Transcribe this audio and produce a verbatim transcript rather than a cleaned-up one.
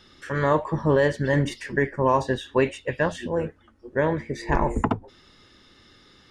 from alcoholism and tuberculosis, which eventually ruined his health.